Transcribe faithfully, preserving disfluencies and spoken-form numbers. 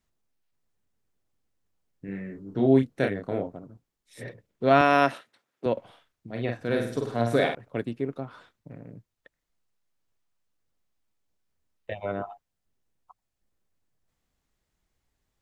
うん、どう言ったらいいのかもわからない。うわー、そう。まあいいや、とりあえずちょっと話そうや。これでいけるか。うん。やばいな。